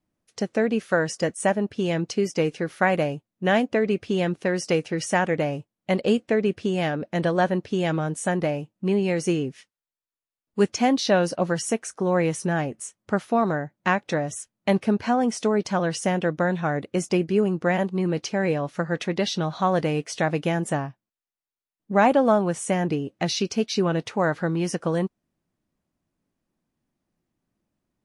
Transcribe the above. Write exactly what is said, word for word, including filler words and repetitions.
to thirty-first at seven p m Tuesday through Friday, nine thirty p m Thursday through Saturday, and eight thirty p m and eleven p m on Sunday, New Year's Eve. With ten shows over six glorious nights, performer, actress, and compelling storyteller Sandra Bernhard is debuting brand new material for her traditional holiday extravaganza. Ride along with Sandy as she takes you on a tour of her musical in